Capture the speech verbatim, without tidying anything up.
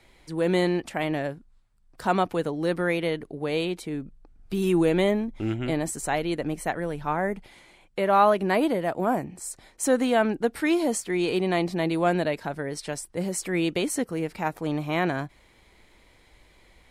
Women trying to come up with a liberated way to be women mm-hmm. in a society that makes that really hard. It all ignited at once. So the um the prehistory, eighty-nine to ninety-one, that I cover is just the history basically of Kathleen Hanna.